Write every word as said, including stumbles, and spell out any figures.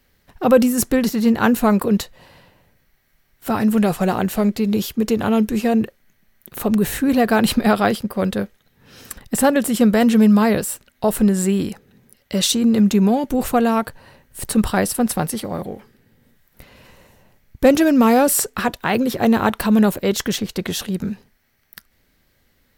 Aber dieses bildete den Anfang und war ein wundervoller Anfang, den ich mit den anderen Büchern vom Gefühl her gar nicht mehr erreichen konnte. Es handelt sich um Benjamin Myers, Offene See, erschienen im Dumont Buchverlag zum Preis von zwanzig Euro. Benjamin Myers hat eigentlich eine Art Coming-of-Age-Geschichte geschrieben.